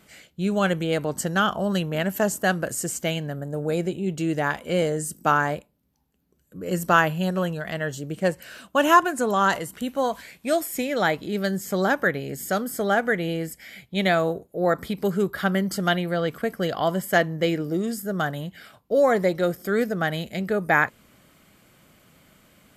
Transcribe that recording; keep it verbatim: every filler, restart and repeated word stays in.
You want to be able to not only manifest them, but sustain them. And the way that you do that is by is by handling your energy. Because what happens a lot is people, you'll see like even celebrities, some celebrities, you know, or people who come into money really quickly, all of a sudden they lose the money, or they go through the money and go back